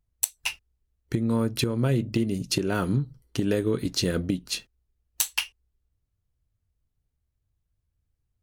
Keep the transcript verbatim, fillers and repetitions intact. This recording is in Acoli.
Pingo jo ma i dini cilam kilego i ceng abic.